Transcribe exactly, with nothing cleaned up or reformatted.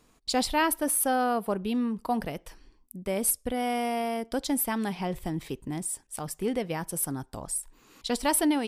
Și aș vrea astăzi să vorbim concret despre tot ce înseamnă health and fitness sau stil de viață sănătos. Și aș vrea să ne